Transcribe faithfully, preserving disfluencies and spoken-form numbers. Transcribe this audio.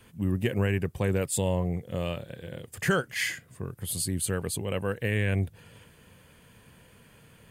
we were getting ready to play that song uh, for church, for Christmas Eve service or whatever, and